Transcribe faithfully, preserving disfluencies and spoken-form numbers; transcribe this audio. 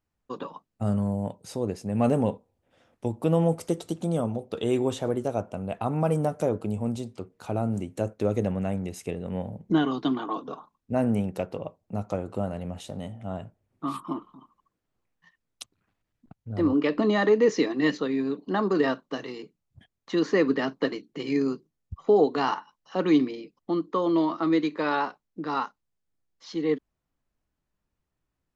ほど。あの、そうですね。まあでも、僕の目的的にはもっと英語を喋りたかったので、あんまり仲良く日本人と絡んでいたってわけでもないんですけれども、なるほど、なるほど。何人かとは仲良くはなりましたね。はい。あははでなの、も逆にあれですよね、そういう南部であったり、中西部であったりっていう方が、ある意味、本当のアメリカが知れる